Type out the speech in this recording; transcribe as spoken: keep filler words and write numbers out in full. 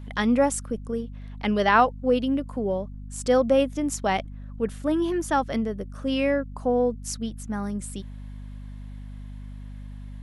undressed quickly, and without waiting to cool, still bathed in sweat, would fling himself into the clear, cold, sweet-smelling sea.